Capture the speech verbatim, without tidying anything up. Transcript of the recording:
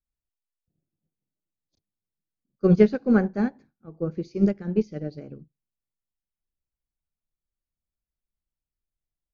Com ja s'ha comentat, el coeficient de canvi serà zero.